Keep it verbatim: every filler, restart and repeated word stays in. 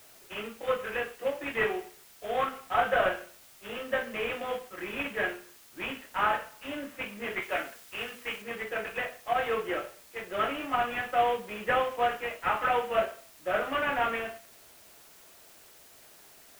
impose philanthropy on others in the name of religion which are insignificant. Insignificant એટલે અયોગ્ય કે ઘણી માન્યતાઓ બીજા ઉપર કે આપણા ઉપર ધર્મના નામે